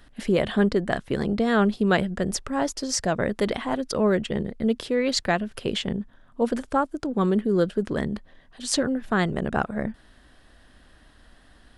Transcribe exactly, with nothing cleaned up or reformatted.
If he had hunted that feeling down, he might have been surprised to discover that it had its origin in a curious gratification over the thought that the woman who lived with Lind had a certain refinement about her.